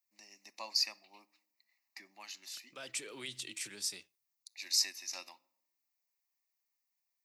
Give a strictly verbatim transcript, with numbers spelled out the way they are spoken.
n'est, n'est pas aussi amoureux que moi je le suis. Bah tu, oui, tu, tu le sais. Je le sais, c'est ça, donc.